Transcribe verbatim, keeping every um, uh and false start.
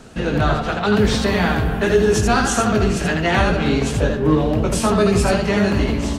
enough to understand that it is not somebody's anatomies that rule, but somebody's identities.